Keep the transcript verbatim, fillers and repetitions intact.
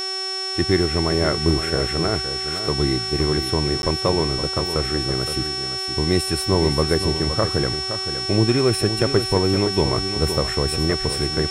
Теперь уже моя бывшая жена, чтобы ей дореволюционные панталоны до конца жизни носить, вместе с новым богатеньким хахалем умудрилась оттяпать половину дома, доставшегося мне после